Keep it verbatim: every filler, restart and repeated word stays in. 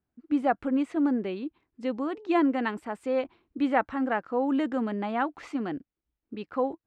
बिजाबफोरनि सोमोन्दै जोबोद गियान गोनां सासे बिजाब फानग्राखौ लोगो मोननायाव खुसिमोन। बिखौ